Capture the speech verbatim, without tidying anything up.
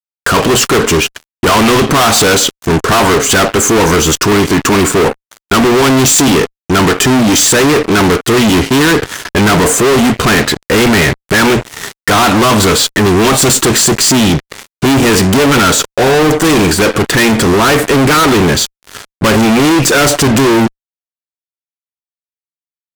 couple of scriptures. Y'all know the process from Proverbs chapter four, verses twenty through twenty-four. Number one, you see it. Number two, you say it. Number three, you hear it. And number four, you plant it. Amen. Family, God loves us and he wants us to succeed. He has given us all things that pertain to life and godliness, but he needs us to do